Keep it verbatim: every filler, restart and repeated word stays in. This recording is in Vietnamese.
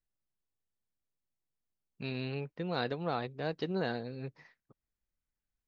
Ừ, đúng rồi, đúng rồi, đó chính là